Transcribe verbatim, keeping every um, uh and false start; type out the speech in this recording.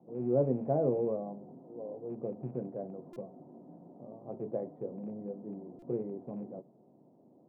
You have in Cairo um, what you call different kind of uh, uh, architecture, meaning you have the pre-Islamic architecture